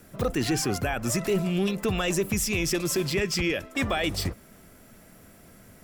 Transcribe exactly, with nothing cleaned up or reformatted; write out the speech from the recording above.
proteger seus dados e ter muito mais eficiência no seu dia a dia. E Byte.